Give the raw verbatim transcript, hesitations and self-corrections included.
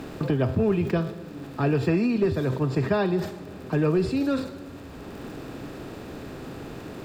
de la pública, a los ediles, a los concejales, a los vecinos